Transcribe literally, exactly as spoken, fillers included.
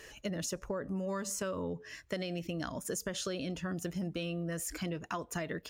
in their support more so than anything else, especially in terms of him being this kind of outsider